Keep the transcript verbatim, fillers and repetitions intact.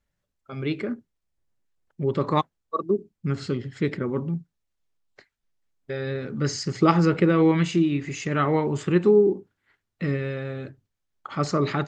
أمريكا. وتقاعد برضو نفس الفكرة برضو. آه، بس في لحظة كده هو ماشي في الشارع هو وأسرته، آه، حصل حادثة